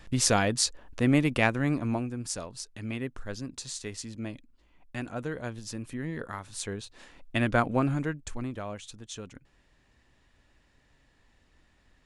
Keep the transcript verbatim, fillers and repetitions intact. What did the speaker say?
Besides, they made a gathering among themselves, and made a present to Stacy's mate, and other of his inferior officers, and about one hundred twenty dollars to the children.